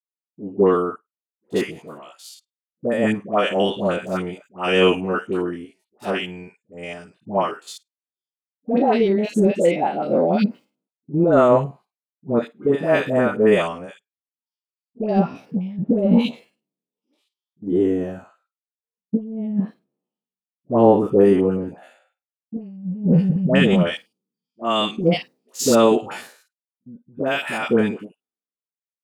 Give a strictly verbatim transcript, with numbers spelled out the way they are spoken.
were taken from us. And by all planets, I mean Io, Mercury, Titan, and Mars. I thought you were just going to say that other one. No. Like, it had Anna Bay on it. Yeah, Anna Bay. Yeah. Yeah. All the Bay women. Anyway. Um, yeah. So, that happened